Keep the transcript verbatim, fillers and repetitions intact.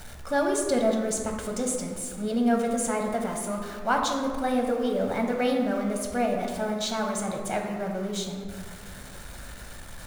Chloe stood at a respectful distance, leaning over the side of the vessel, watching the play of the wheel and the rainbow in the spray that fell in showers at its every revolution.